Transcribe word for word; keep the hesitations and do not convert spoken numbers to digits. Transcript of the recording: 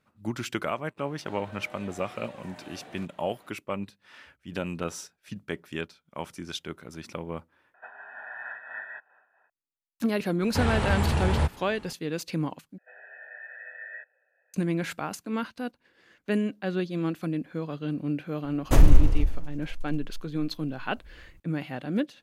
gutes Stück Arbeit, glaube ich, aber auch eine spannende Sache. Und ich bin auch gespannt, wie dann das Feedback wird auf dieses Stück. Also ich glaube... Ja, die Vermögensverwalter haben sich, glaube ich, gefreut, dass wir das Thema aufgegriffen haben. Es eine Menge Spaß gemacht hat. Wenn also jemand von den Hörerinnen und Hörern noch eine Idee für eine spannende Diskussionsrunde hat, immer her damit.